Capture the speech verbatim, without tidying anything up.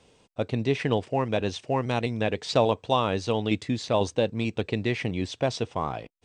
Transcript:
A conditional format is formatting that Excel applies only to cells that meet the condition you specify.